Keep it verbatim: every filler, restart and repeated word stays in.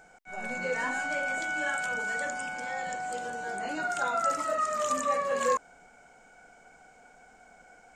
नहीं अब